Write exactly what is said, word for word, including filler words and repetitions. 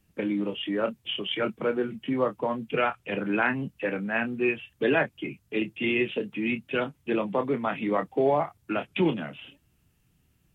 peligrosidad social preventiva contra Erlán Hernández Velázquez. Este es activista de la Unpaco de Majibacoa, Las Tunas.